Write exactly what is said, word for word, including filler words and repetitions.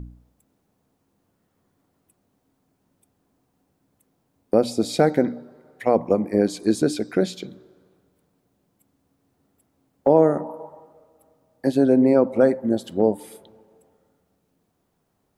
Thus the second problem is, is this a Christian? Or is it a Neoplatonist wolf